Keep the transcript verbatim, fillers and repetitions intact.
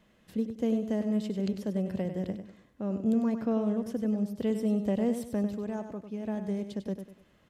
conflicte interne și de lipsă de încredere. Numai că, în loc să demonstreze interes pentru reapropierea de cetățeni